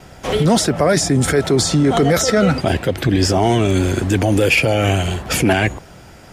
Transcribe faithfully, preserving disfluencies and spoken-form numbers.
Non, c'est pareil, c'est une fête aussi commerciale. Ouais, comme tous les ans, euh, des bons d'achat Fnac.